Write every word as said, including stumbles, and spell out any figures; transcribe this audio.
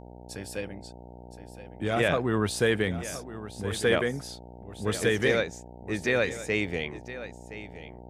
Say savings. Say savings. Yeah, I yeah. thought we were savings. Yeah. I thought we were savings. We're savings. We're savings. We're saving. Is daylight saving? Is daylight saving?